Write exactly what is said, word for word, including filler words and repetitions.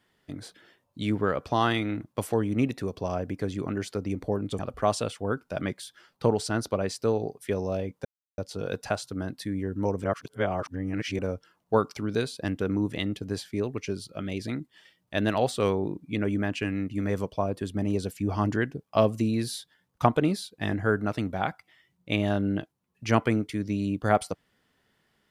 things. You were applying before you needed to apply because you understood the importance of how the process worked. That makes total sense, but I still feel like that that's a, a testament to your motivation to work through this and to move into this field, which is amazing. And then also, you know, you mentioned you may have applied to as many as a few hundred of these companies and heard nothing back. And jumping to the perhaps the